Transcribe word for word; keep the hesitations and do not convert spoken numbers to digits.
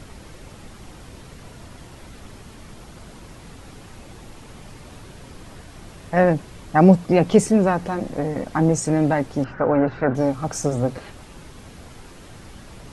Evet. Ya, mut ya kesin zaten e, annesinin belki işte o yaşadığı haksızlık